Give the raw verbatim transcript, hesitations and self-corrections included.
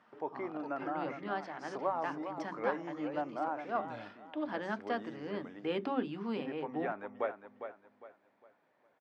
목표를 염려하지 않아도 된다, 괜찮다라는 의견도 있었고요. 네. 또 다른 학자들은 네 돌 이후에 뭐